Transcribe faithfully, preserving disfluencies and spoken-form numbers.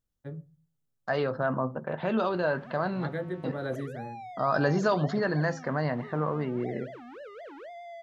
فاهم؟ ايوه فاهم قصدك، حلو قوي ده كمان. الحاجات دي بتبقى لذيذة يعني. اه لذيذه ومفيده للناس كمان، يعني حلو قوي.